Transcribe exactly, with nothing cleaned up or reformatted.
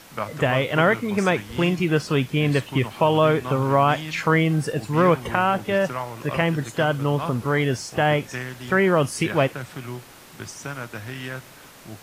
day, and I reckon you can make plenty this weekend if you follow the right trends. It's Ruakaka, the Cambridge Stud Northland Breeders Stakes, three-year-old set weight.